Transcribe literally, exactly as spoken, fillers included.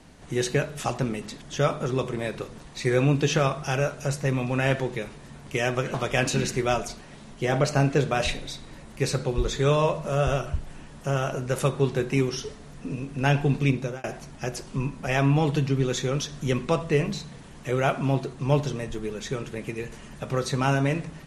i és que falten metges. Això és el primer de tot. Si damunt això ara estem en una època que hi ha vacances estivals, que hi ha bastantes baixes, que la població eh, eh, de facultatius anant complint edat, hi ha moltes jubilacions i en poc temps hi haurà molt, moltes més jubilacions. Ben que dir, aproximadament